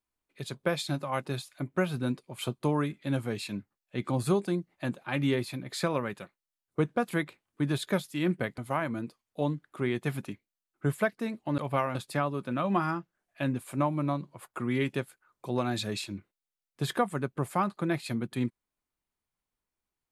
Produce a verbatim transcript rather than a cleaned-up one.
is a passionate artist and president of Satori Innovation, a consulting and ideation accelerator. With Patrick, we discussed the impact of environment on creativity, reflecting on our childhood in Omaha and the phenomenon of creative colonization. Discover the profound connection between